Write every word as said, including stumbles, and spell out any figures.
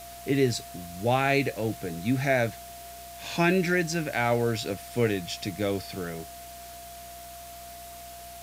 It is wide open. You have hundreds of hours of footage to go through.